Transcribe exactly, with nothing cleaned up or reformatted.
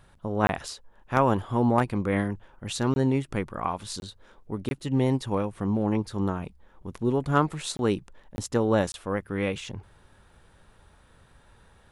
Alas, how unhomelike and barren are some of the newspaper offices where gifted men toil from morning till night, with little time for sleep and still less for recreation.